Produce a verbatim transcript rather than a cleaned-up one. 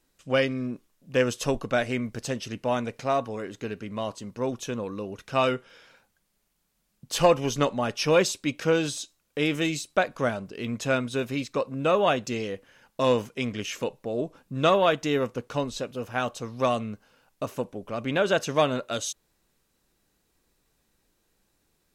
when there was talk about him potentially buying the club, or it was going to be Martin Broughton or Lord Coe, Todd was not my choice because of his background in terms of he's got no idea of English football, no idea of the concept of how to run a football club. He knows how to run a, a